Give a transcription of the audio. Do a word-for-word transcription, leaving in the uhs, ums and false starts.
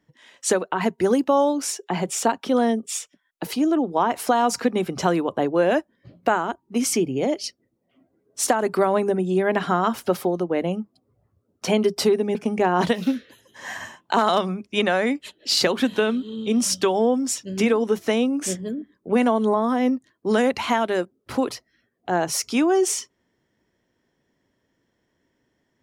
So I had billy balls, I had succulents, a few little white flowers, couldn't even tell you what they were. But this idiot started growing them a year and a half before the wedding, tended to them in the garden, um, you know, sheltered them in storms, mm-hmm. did all the things, mm-hmm. went online, learnt how to put uh, skewers